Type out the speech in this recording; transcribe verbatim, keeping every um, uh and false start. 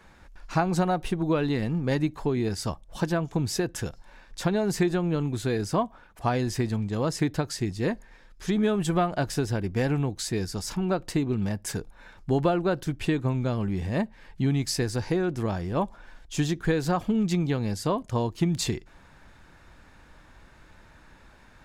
항산화 피부관리엔 메디코이에서 화장품 세트, 천연세정연구소에서 과일세정제와 세탁세제, 프리미엄 주방 액세서리 베르녹스에서 삼각 테이블 매트, 모발과 두피의 건강을 위해 유닉스에서 헤어드라이어, 주식회사 홍진경에서 더 김치,